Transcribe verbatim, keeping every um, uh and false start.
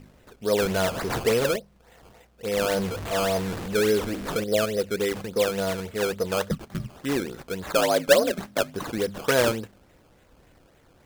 really not sustainable. And um, there is some long liquidation going on in here with the market confused. And so I don't expect to see a trend